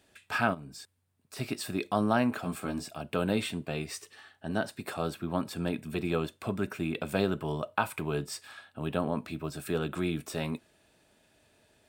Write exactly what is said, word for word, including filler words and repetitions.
pounds. Tickets for the online conference are donation-based, and that's because we want to make the videos publicly available afterwards, and we don't want people to feel aggrieved saying,